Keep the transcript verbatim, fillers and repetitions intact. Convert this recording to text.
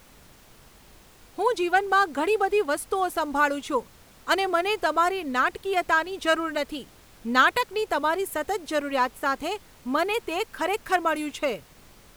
હું જીવનમાં ઘણી બધી વસ્તુઓ સંભાળું છું અને મને તમારી નાટકીયતાની જરૂર નથી. નાટકની તમારી સતત જરૂરિયાત સાથે મને તે ખરેખર મળ્યું છે.